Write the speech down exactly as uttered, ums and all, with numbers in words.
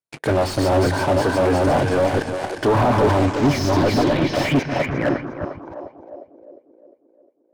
Klassenlaget hade varit där. Då hade han visst